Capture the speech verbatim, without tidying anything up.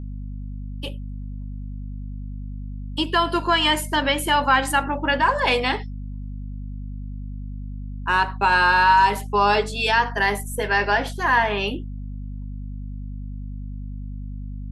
E- Então, tu conhece também Selvagens à Procura da Lei, né? Rapaz, pode ir atrás que você vai gostar, hein?